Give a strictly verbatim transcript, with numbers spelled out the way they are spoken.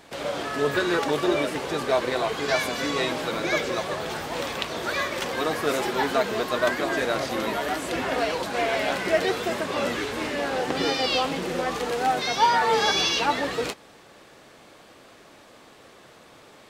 Modelul, modelul de succes Gabriela Firea să fie implementat și la Ploiești. Vă rog să răspundeți dacă veți avea plăcerea și... Credeți că să folosiți numele Doamnei Primar General Capitalei la București?